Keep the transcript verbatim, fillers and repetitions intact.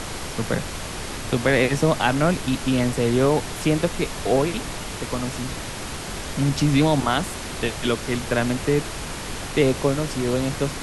Súper, súper eso, Arnold. Y, y en serio, siento que hoy te conocí muchísimo más de lo que literalmente te he conocido en estos